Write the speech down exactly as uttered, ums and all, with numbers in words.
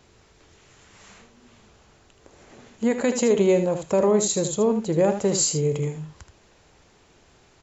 екатерина второй сезон девятая серия